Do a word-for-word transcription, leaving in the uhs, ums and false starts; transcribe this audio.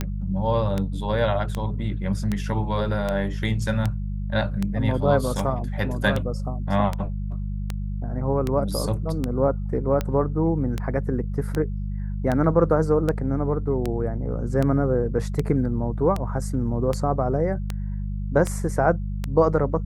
ما هو صغير على عكس هو كبير، يعني مثلا بيشربوا بقى عشرين سنة. لا الدنيا الموضوع يبقى خلاص راحت صعب، في حتة الموضوع يبقى تانية. صعب صح. اه يعني هو الوقت بالظبط. اصلا، الوقت الوقت برضو من الحاجات اللي بتفرق. يعني انا برضو عايز اقول لك ان انا برضو يعني زي ما انا ب- بشتكي من الموضوع وحاسس ان الموضوع صعب عليا، بس ساعات بقدر ابطل